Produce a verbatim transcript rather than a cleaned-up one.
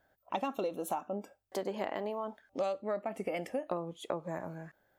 I can't believe this happened. Did he hit anyone? Well, we're about to get into it. Oh, okay, okay.